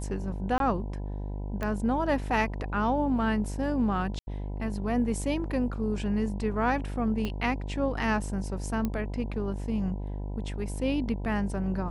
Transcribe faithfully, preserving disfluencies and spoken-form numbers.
access of doubt does not affect our mind so much as when the same conclusion is derived from the actual essence of some particular thing, which we say depends on God.